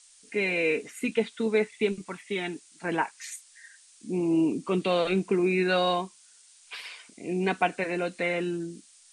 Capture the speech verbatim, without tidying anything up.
que sí que estuve cien por ciento relax, con todo incluido. En una parte del hotel